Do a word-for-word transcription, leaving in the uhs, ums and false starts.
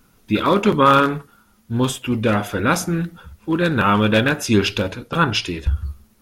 Die Autobahn musst du da verlassen, wo der Name deiner Zielstadt dran steht.